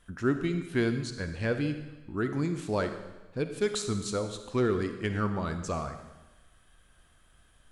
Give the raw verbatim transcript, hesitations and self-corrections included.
Her drooping fins and heavy, wriggling flight had fixed themselves clearly in her mind's eye.